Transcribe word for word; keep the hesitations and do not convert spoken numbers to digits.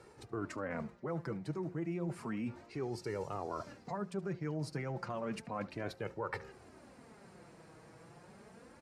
Bertram, welcome to the radio-free Hillsdale Hour, part of the Hillsdale College Podcast Network.